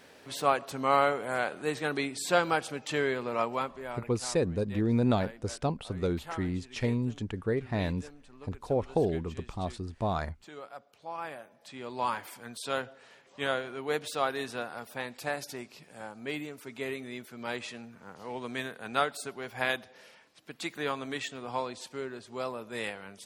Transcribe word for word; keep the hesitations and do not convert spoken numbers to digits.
Site tomorrow. Uh, there's going to be so much material that I won't be able to. It was said that during the night the stumps of those trees changed into great hands and caught hold of the passers-by. To apply it to your life. And so, you know, the website is a, a fantastic uh, medium for getting the information. Uh, all the minute, uh, notes that we've had, particularly on the mission of the Holy Spirit as well, are there. And